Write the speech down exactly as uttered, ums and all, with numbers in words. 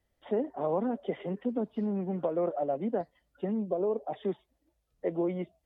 Sí, ahora que gente no tiene ningún valor a la vida, tienen valor a sus egoístas,